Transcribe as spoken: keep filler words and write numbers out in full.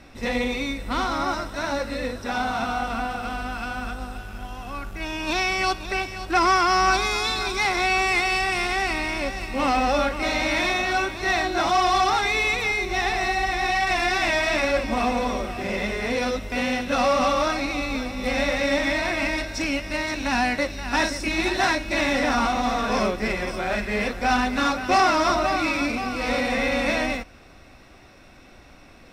हाँ कर जा मोटी उत्ते लाइए मोटी उत्ते लाइए मोटी उत्ते लाइए चिते लड़ हसी लगे आओ देवर का न कोई